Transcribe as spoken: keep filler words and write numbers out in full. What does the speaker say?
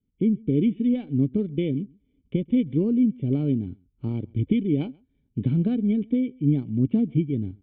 ᱤᱧ ᱯᱮᱨᱤᱥ ᱨᱮᱭᱟᱜ ᱱᱚᱴᱚᱨ dam cathedral ᱤᱧ ᱪᱟᱞᱟᱣ ᱮᱱᱟ ᱟᱨ ᱵᱷᱤᱛᱤᱨ ᱨᱮᱭᱟᱜ ᱜᱷᱟᱸᱜᱟᱨ ᱧᱮᱞᱛᱮ ᱤᱧᱟᱹᱜ ᱢᱚᱪᱟ ᱡᱷᱤᱡ ᱮᱱᱟ ᱾